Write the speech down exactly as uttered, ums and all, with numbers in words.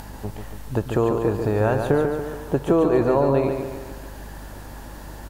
The tool is the answer. The tool is only